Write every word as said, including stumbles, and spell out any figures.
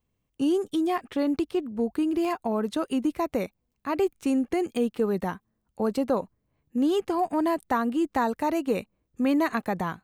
ᱤᱧ ᱤᱧᱟᱹᱜ train ticket booking ᱨᱮᱭᱟᱜ ᱚᱨᱡᱚ ᱤᱫᱤ ᱠᱟᱛᱮ ᱟᱹᱰᱤ ᱪᱤᱱᱛᱟᱹᱧ ᱟᱹᱭᱠᱟᱹᱣ ᱮᱫᱟ ᱚᱡᱮᱫᱚ ᱱᱤᱛ ᱦᱚᱸ ᱚᱱᱟ ᱛᱟᱸᱜᱤ ᱛᱟᱹᱞᱠᱟᱹ ᱨᱮᱜᱮ ᱢᱮᱱᱟᱜ ᱟᱠᱟᱫᱟ ᱾